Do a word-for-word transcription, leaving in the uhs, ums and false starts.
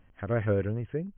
Had I heard anything?